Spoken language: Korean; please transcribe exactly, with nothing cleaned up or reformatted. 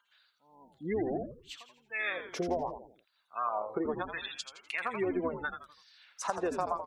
이후 현대 중공업 아, 그리고 현대시설 계속 이어지고 있는 산재 사망